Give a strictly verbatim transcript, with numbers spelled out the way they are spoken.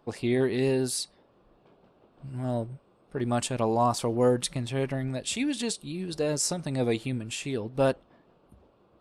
here is, well, pretty much at a loss for words, considering that she was just used as something of a human shield, but